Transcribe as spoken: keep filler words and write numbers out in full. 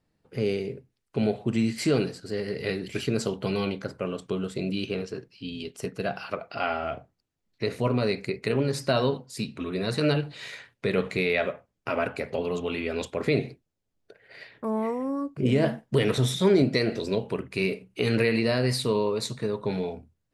eh, como jurisdicciones, o sea, eh, regiones autonómicas para los pueblos indígenas eh, y etcétera, a- a- de forma de que crea un Estado, sí, plurinacional, pero que ab- abarque a todos los bolivianos por fin. Ok. Y ya, bueno, esos son intentos, ¿no? Porque en realidad eso, eso quedó como